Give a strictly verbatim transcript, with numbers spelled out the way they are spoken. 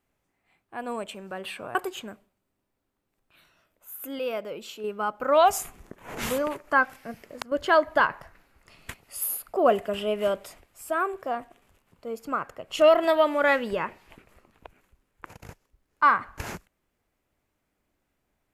Оно очень большое. Достаточно. Следующий вопрос был так, звучал так. Сколько живет самка, то есть матка, черного муравья? А.